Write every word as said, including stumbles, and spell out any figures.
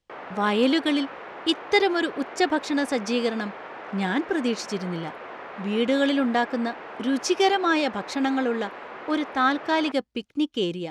വയലുകളിൽ ഇത്തരമൊരു ഉച്ചഭക്ഷണ സജ്ജീകരണം ഞാൻ പ്രതീക്ഷിച്ചിരുന്നില്ല. വീടുകളിൽ ഉണ്ടാക്കുന്ന രുചികരമായ ഭക്ഷണങ്ങളുള്ള ഒരു താൽക്കാലിക പിക്നിക് ഏരിയ!